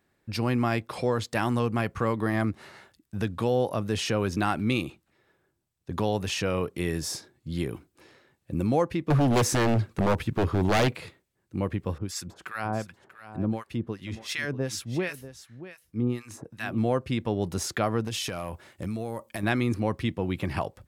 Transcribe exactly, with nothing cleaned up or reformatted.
join my course, download my program. The goal of this show is not me. The goal of the show is you. And the more people who listen, the more people who like, the more people who subscribe, subscribe and the more people you more share, people this, you with, share this with means that more people will discover the show, and more, and that means more people we can help.